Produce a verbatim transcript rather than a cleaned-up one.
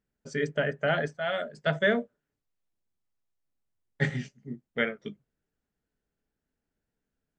Sí, está, está, está, está feo. Bueno, tú,